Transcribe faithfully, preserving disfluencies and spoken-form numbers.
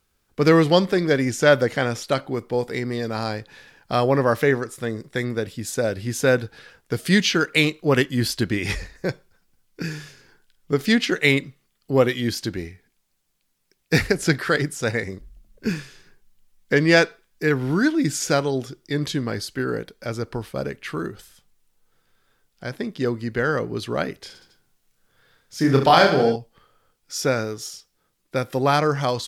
But there was one thing that he said that kind of stuck with both Amy and I. Uh, one of our favorites thing, thing that he said. He said, the future ain't what it used to be. The future ain't what it used to be. It's a great saying. And yet it really settled into my spirit as a prophetic truth. I think Yogi Berra was right. See, the Bible says that the latter house